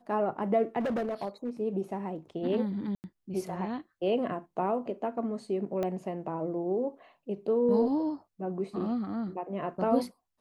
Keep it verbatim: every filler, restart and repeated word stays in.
kalau ada ada banyak opsi sih, bisa hiking, mm-hmm. bisa. bisa hiking atau kita ke Museum Ulen Sentalu itu oh. bagus sih uh-huh. tempatnya, atau bagus.